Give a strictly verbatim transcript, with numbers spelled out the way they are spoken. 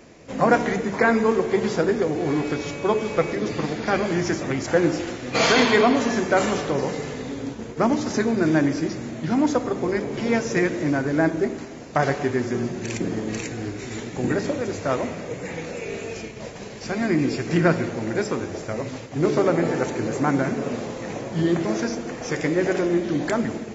Ahora criticando lo que ellos adentro, o lo que sus propios partidos provocaron, y dices, oye, espérense, ¿saben qué? Vamos a sentarnos todos, vamos a hacer un análisis y vamos a proponer qué hacer en adelante para que desde el, desde el Congreso del Estado salgan iniciativas del Congreso del Estado, y no solamente las que les mandan, y entonces se genere realmente un cambio.